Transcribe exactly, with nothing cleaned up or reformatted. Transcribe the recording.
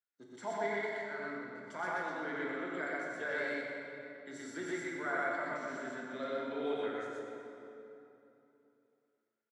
The topic and the title we're going to look at today is visiting for our countries in a global order.